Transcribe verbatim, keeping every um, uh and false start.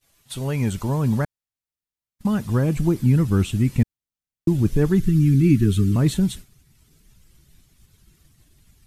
Counseling is growing rapidly. Vermont Graduate University can help you with everything you need as a licensed